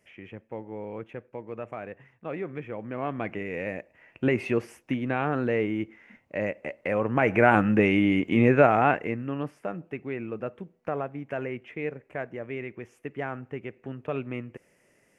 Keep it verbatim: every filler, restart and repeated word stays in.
c'è poco, c'è poco da fare. No, io invece ho mia mamma che è- lei si ostina, lei è, è- è ormai grande i- in età e nonostante quello, da tutta la vita lei cerca di avere queste piante che puntualmente